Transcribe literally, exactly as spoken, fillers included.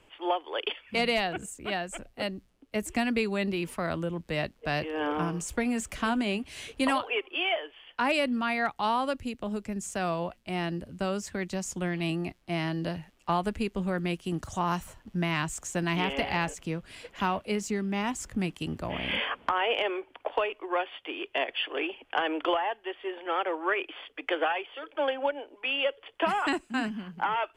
It's lovely. It is, yes. And it's going to be windy for a little bit, but yeah. um, spring is coming. You know, oh, it is. I admire all the people who can sew and those who are just learning and all the people who are making cloth masks. And I have yes. to ask you, how is your mask making going? I am quite rusty, actually. I'm glad this is not a race because I certainly wouldn't be at the top. uh,